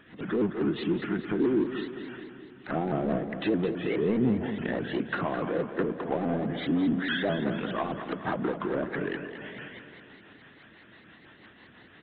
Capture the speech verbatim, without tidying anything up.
The gopher she's refused. All activity, as he called it, requires loose ends off the public record.